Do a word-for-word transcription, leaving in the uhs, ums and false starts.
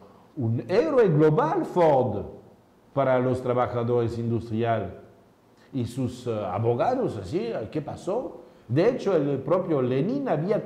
Un héroe global, Ford, para los trabajadores industriales. Y sus uh, abogados, así, ¿qué pasó? De hecho, el propio Lenin había